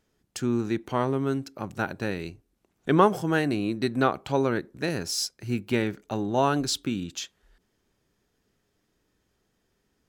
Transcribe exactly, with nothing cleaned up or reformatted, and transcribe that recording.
to the parliament of that day. Imam Khomeini did not tolerate this. He gave a long speech